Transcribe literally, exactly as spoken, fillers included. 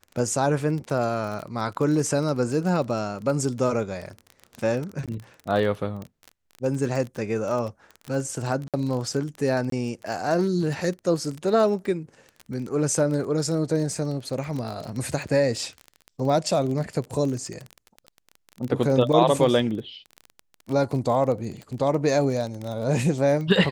بس عارف انت، مع كل سنة بزيدها ب... بنزل درجة يعني، فاهم؟ مم. ايوه فاهم. بنزل حتة كده اه. بس لحد ما وصلت يعني اقل حتة وصلت لها ممكن من اولى سنة، اولى سنة وتانية سنة بصراحة ما ما فتحتهاش، وما عادش على المكتب خالص يعني. انت كنت وكانت برضه عربي في ولا انجليش؟ لا كنت عربي، كنت عربي قوي يعني انا فاهم.